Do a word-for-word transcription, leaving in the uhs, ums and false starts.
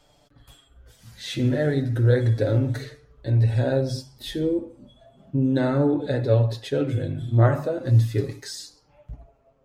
She married Greg Dunk and has two now adult children, Martha and Felix.